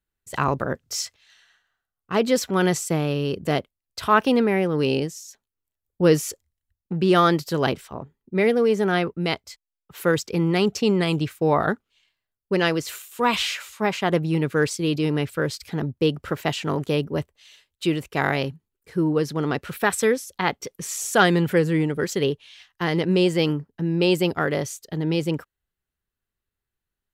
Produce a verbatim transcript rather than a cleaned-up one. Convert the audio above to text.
Albert. I just want to say that talking to Mary Louise was beyond delightful. Mary Louise and I met first in nineteen ninety-four when I was fresh, fresh out of university doing my first kind of big professional gig with Judith Garay, who was one of my professors at Simon Fraser University, an amazing, amazing artist, an amazing